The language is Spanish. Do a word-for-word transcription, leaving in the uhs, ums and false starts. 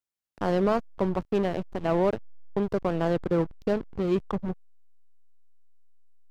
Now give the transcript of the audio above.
Además, compagina esta labor junto con la de producción de discos musicales.